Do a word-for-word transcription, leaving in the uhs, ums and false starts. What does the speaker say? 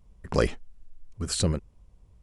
with some